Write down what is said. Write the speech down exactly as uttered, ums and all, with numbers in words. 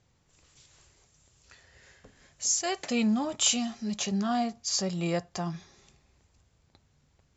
с этой ночи начинается лето